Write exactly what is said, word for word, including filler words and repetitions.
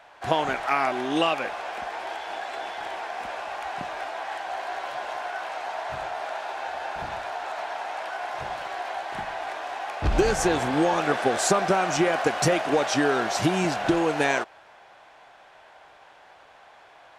Opponent, I love it. This is wonderful. Sometimes you have to take what's yours. He's doing that.